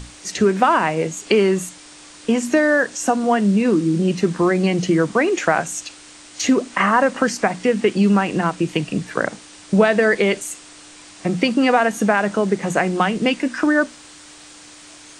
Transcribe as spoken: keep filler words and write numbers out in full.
to advise is, is there someone new you need to bring into your brain trust to add a perspective that you might not be thinking through? Whether it's, I'm thinking about a sabbatical because I might make a career